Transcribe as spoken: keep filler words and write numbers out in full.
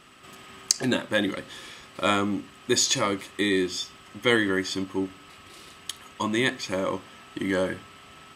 in that. But anyway, um, this chug is very, very simple. On the exhale, you go